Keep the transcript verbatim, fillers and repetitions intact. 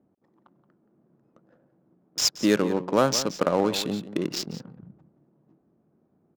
С первого класса про осень песни.